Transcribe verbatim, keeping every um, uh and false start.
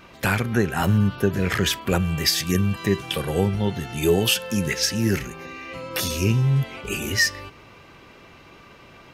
estar delante del resplandeciente trono de Dios y decir: ¿quién es